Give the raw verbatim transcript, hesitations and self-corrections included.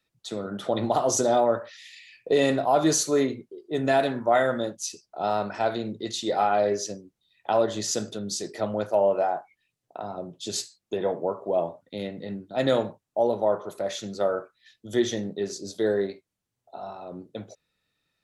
two hundred twenty miles an hour. And obviously in that environment, um, having itchy eyes and allergy symptoms that come with all of that, um, just, they don't work well. And, and I know all of our professions, our vision is, is very um, important.